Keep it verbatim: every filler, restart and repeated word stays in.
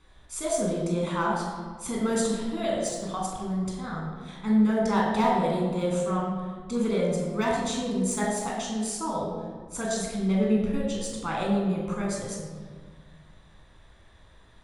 Cecily, dear heart, sent most of hers to the hospital in town, and no doubt gathered in therefrom dividends of gratitude and satisfaction of soul, such as can never be purchased by any mere process